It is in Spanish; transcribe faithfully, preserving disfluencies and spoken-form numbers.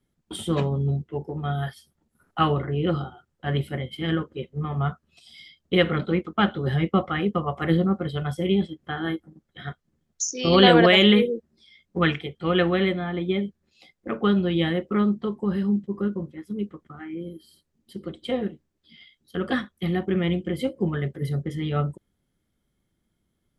son un poco más aburridos a, a diferencia de lo que es mi mamá. Y de pronto mi papá, tú ves a mi papá y mi papá parece una persona seria, sentada y como, que, ajá, Sí, todo la le verdad huele, que o el que todo le huele, nada le llega. Pero cuando ya de pronto coges un poco de confianza, mi papá es súper chévere. Solo que ajá, es la primera impresión, como la impresión que se llevan.